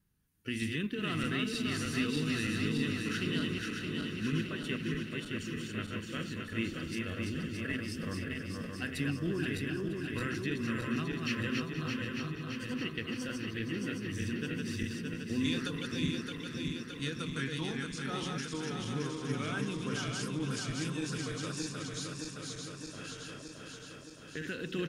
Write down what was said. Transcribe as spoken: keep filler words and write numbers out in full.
Президент Ирана Раиси сделал заявление Пашиняне. Мы не потерпим последствий разработки кризиса страны, а тем более враждебного нам члена. Смотрите официальные заявления президента России. И это, и это, и это при том, скажем, что в Иране большинство населения. Это, это